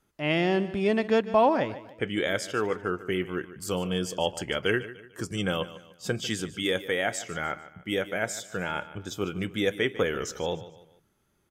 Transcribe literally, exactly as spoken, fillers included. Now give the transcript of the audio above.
and being a good boy. Have you asked her what her favorite zone is altogether? Because, you know, since she's a B F A astronaut, B F astronaut, which is what a new B F A player is called.